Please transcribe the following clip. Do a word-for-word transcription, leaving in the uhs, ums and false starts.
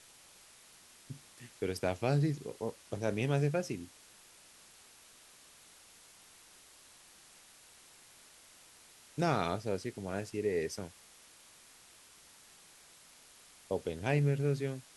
Pero está fácil. O, o- o sea, a mí me hace fácil. No, o sea, así como va a decir eso. Oppenheimer, socio.